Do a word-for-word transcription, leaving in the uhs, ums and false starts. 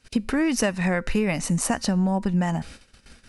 He broods over her appearance in such a morbid manner.